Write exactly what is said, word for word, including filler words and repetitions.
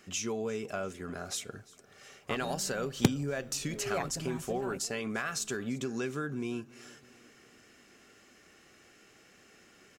joy of your master. And also, he who had two talents came forward, saying, Master, you delivered me